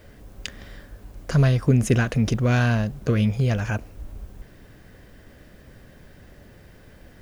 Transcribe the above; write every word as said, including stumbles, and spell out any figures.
ทำไมคุณศิระถึงคิดว่าตัวเองเหี้ยล่ะครับ